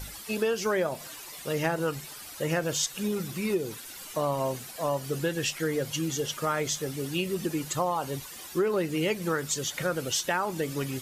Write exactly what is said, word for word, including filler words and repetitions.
Team Israel, they had a they had a skewed view of of the ministry of Jesus Christ, and they needed to be taught. And really, the ignorance is kind of astounding when you